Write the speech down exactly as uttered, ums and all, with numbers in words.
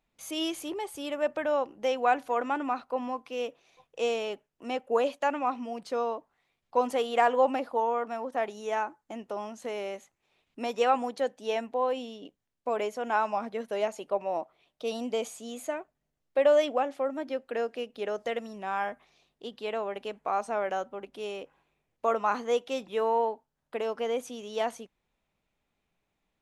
Sí, sí me sirve, pero de igual forma nomás como que eh, me cuesta nomás mucho conseguir algo mejor, me gustaría, entonces me lleva mucho tiempo y por eso nada más yo estoy así como que indecisa, pero de igual forma yo creo que quiero terminar y quiero ver qué pasa, ¿verdad? Porque por más de que yo creo que decidí así